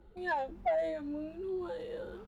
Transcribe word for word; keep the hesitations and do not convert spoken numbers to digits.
อยากไปกับมึงด้วยอ่ะ